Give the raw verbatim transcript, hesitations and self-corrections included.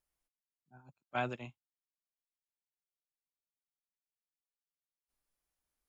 Ah, qué padre.